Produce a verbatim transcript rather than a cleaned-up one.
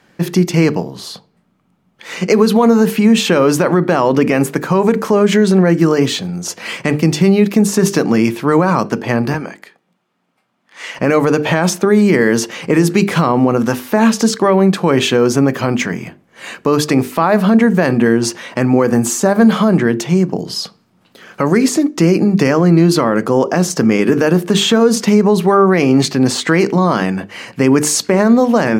fifty tables. It was one of the few shows that rebelled against the COVID closures and regulations and continued consistently throughout the pandemic. And over the past three years, it has become one of the fastest-growing toy shows in the country, boasting five hundred vendors and more than seven hundred tables. A recent Dayton Daily News article estimated that if the show's tables were arranged in a straight line, they would span the length